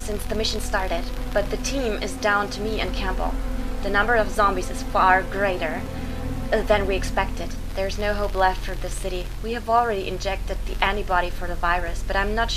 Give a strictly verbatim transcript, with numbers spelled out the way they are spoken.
since the mission started, but the team is down to me and Campbell. The number of zombies is far greater uh, than we expected. There's no hope left for the city. We have already injected the antibody for the virus, but I'm not